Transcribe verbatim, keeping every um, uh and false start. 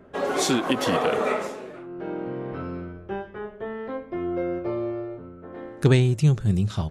是一体的。各位听众朋友您好，